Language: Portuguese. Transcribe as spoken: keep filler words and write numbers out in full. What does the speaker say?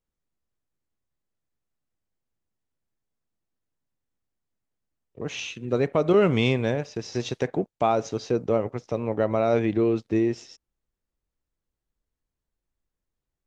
Oxi, não dá nem pra dormir, né? Você se sente até culpado se você dorme quando você tá num lugar maravilhoso desse.